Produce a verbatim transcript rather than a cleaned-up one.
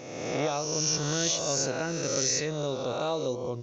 el setanta per cent del total del